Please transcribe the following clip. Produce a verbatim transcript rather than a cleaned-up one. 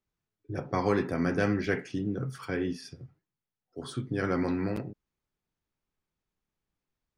La parole est à Madame Jacqueline Fraysse, pour soutenir l'amendement.